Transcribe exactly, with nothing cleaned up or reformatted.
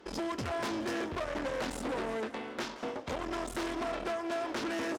Put down the violence, boy. Who no see my down and please